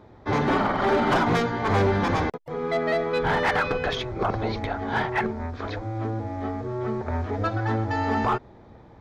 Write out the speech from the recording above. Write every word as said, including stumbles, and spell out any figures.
أنا متشكر لك.